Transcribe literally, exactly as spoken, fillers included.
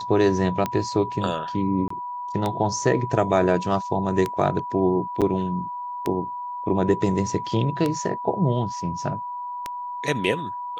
Por exemplo, a pessoa que, Ah, que, que não consegue trabalhar de uma forma adequada por, por um, por, por uma dependência química, isso é comum, assim, sabe? é mesmo?